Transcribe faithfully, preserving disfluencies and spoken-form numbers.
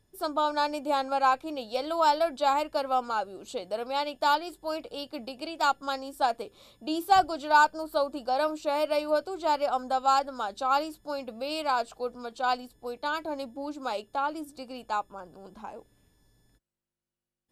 સંભાવનાને ધ્યાનમાં રાખીને યલો એલર્ટ જાહેર કરવામાં આવ્યું છે। દરમિયાન એકતાલીસ પોઈન્ટ એક ડિગ્રી તાપમાનની સાથે ડીસા ગુજરાતનું સૌથી ગરમ શહેર રહ્યું હતું, જ્યારે અમદાવાદમાં ચાલીસ પોઈન્ટ બે, રાજકોટમાં ચાલીસ પોઈન્ટ આઠ અને ભુજમાં એકતાલીસ ડિગ્રી તાપમાન નોંધાયું।